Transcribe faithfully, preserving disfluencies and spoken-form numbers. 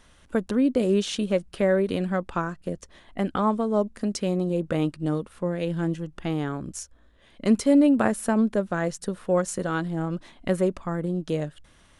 For three days she had carried in her pocket an envelope containing a banknote for a hundred pounds, intending by some device to force it on him as a parting gift.